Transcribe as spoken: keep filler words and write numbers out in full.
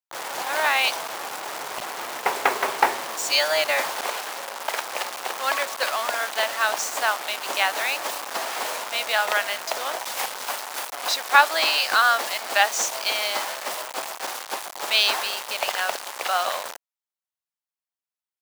Alright. See you later. I wonder if the owner of that house is out maybe gathering. Maybe I'll run into him. I should probably um, invest in maybe getting a bow.